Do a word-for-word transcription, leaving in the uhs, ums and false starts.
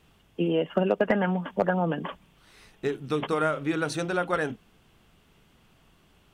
y eso es lo que tenemos por el momento. Eh, doctora, violación de la cuarentena.